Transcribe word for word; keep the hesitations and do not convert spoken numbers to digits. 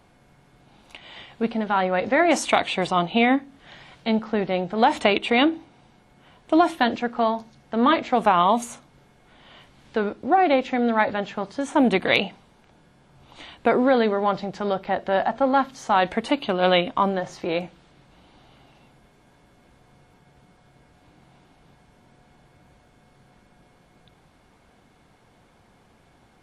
We can evaluate various structures on here, including the left atrium, the left ventricle, the mitral valves, the right atrium and the right ventricle to some degree. But really we're wanting to look at the, at the left side, particularly on this view.